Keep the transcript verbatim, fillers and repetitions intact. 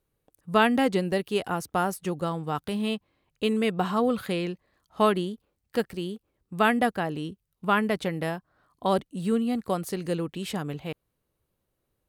وانڈہ جندر کے آس پاس جو گاؤں واقع ہیں ان میں بہاؤل خیل، هوڑی، ککری، وانڈہ کالی، وانڈہ چنڈہ اور یونین کونسل گلوٹی شامل ہے۔